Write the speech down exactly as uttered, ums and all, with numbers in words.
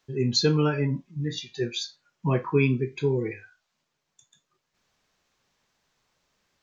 in similar in initiatives by Queen Victoria.